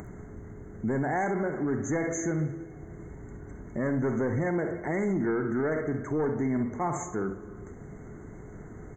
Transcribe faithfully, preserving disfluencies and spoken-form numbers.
Then adamant rejection and the vehement anger directed toward the impostor